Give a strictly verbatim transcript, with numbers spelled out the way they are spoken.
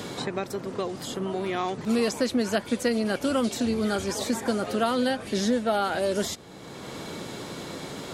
się bardzo długo utrzymują. My jesteśmy zachwyceni naturą, czyli u nas jest wszystko naturalne, żywa roślina.